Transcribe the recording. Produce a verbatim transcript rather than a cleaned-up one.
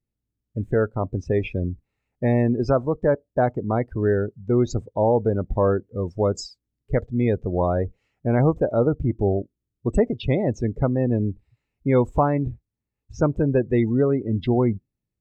and fair compensation. And as I've looked at back at my career, those have all been a part of what's kept me at the Y. And I hope that other people will take a chance and come in and, you know, find something that they really enjoy